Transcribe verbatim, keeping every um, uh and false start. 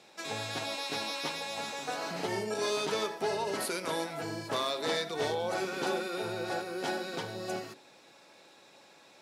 Mourre de peau, ce nom vous paraît drôle.